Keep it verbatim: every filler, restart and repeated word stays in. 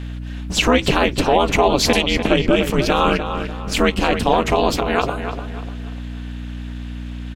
three K time trial, set a new P B for his own three K time trial or something or other.